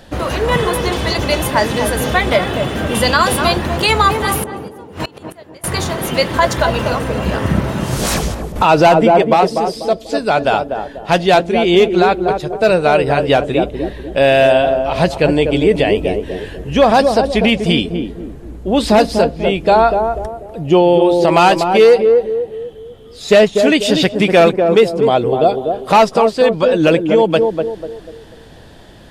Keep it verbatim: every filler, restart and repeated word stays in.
To Indian Muslim pilgrims has been suspended. His announcement came after meetings and discussions with Hajj Committee of India. आजादी के बाद सबसे ज्यादा हज यात्री एक लाख पचहत्तर हजार हज यात्री हज करने के लिए जाएंगे। जो हज सब्सिडी थी उस हज सब्सिडी का जो समाज के शैक्षणिक सशक्तिकरण में इस्तेमाल होगा, खासतौर से लड़कियों